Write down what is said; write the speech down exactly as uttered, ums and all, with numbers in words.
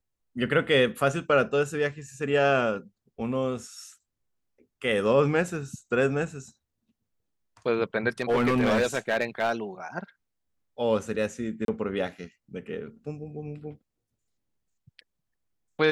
Yo creo que fácil para todo ese viaje sí sería unos, ¿qué? ¿Dos meses? ¿Tres meses? Pues depende del tiempo O en que un te vayas a mes. quedar en cada lugar. O sería así, tiro por viaje, de que pum, pum, pum, pum, pum. Pues